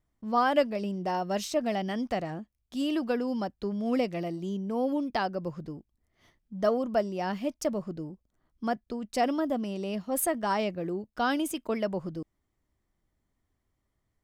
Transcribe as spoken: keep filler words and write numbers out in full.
ವಾರಗಳಿಂದ ವರ್ಷಗಳ ನಂತರ, ಕೀಲುಗಳು ಮತ್ತು ಮೂಳೆಗಳಲ್ಲಿ ನೋವುಂಟಾಗಬಹುದು, ದೌರ್ಬಲ್ಯ ಹೆಚ್ಚಬಹುದು, ಮತ್ತು ಚರ್ಮದ ಮೇಲೆ ಹೊಸ ಗಾಯಗಳು ಕಾಣಿಸಿಕೊಳ್ಳಬಹುದು.